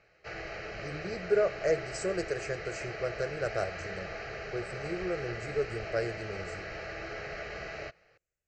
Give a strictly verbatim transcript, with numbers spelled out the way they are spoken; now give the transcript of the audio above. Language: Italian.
Il libro è di sole trecentocinquantamila pagine, puoi finirlo nel giro di un paio di mesi.